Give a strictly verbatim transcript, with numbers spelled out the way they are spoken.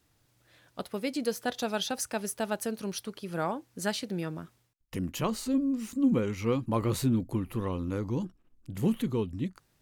Odpowiedzi dostarcza warszawska wystawa Centrum Sztuki w R O za siedmioma. Tymczasem w numerze magazynu kulturalnego dwutygodnik